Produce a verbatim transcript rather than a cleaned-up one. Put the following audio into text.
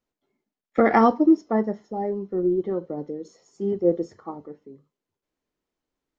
For albums by the Flying Burrito Brothers, see their discography.